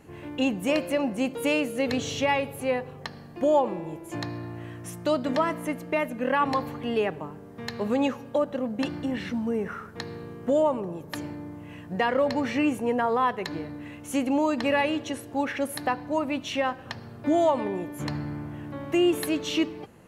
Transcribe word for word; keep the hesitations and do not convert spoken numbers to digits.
И детям детей завещайте, помните, сто двадцать пять граммов хлеба, в них отруби и жмых. Помните дорогу жизни на Ладоге, седьмую героическую Шостаковича. Помните тысячи